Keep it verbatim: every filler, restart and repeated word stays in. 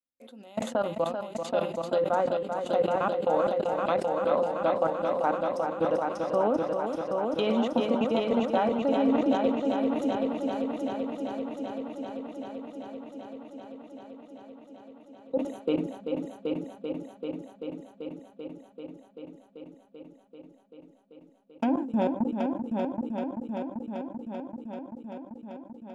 Nessa volta, você vai chegar na porta, mais próxima da porta da casa da pessoa, e a gente conseguir realizar e realizar e realizar e realizar.